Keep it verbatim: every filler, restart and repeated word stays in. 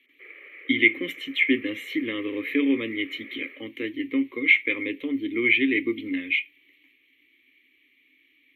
Il est constitué d'un cylindre ferromagnétique entaillé d'encoches permettant d'y loger les bobinages.